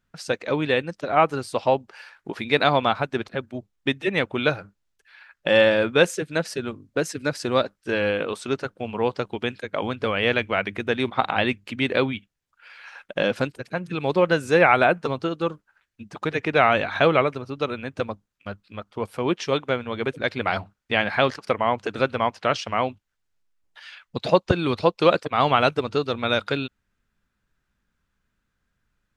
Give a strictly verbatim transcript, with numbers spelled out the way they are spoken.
نفسك قوي، لان انت قعده الصحاب وفنجان قهوه مع حد بتحبه بالدنيا كلها. آه، بس في نفس الو... بس في نفس الوقت آه، اسرتك ومراتك وبنتك او انت وعيالك بعد كده ليهم حق عليك كبير قوي. آه، فانت تهندل الموضوع ده ازاي على قد ما تقدر. انت كده كده ع- حاول على قد ما تقدر ان انت ما ما ما تفوتش وجبه من وجبات الاكل معاهم. يعني حاول تفطر معاهم، تتغدى معاهم، تتعشى معاهم، وتحط ال... وتحط وقت معاهم على قد ما تقدر، ما لا يقل